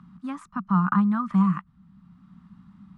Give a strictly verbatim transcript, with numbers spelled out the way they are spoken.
Yes, Papa, I know that.